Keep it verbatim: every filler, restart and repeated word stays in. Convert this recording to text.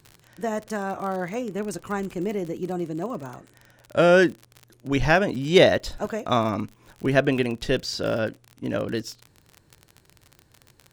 that uh, are, hey, there was a crime committed that you don't even know about? Uh, we haven't yet. Okay. Um, we have been getting tips. Uh, you know, it's